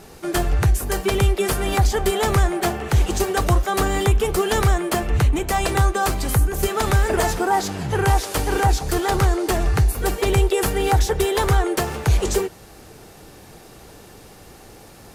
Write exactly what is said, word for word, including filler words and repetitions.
Stafilingizni yaxshi bilaman-da, ichimda qo'rqaman lekin kulaman-da. Netayin aldoqchi sizni sevaman, rashq rashq rashq rashq qilaman-da. Stafilingizni yaxshi bilaman-da, ichim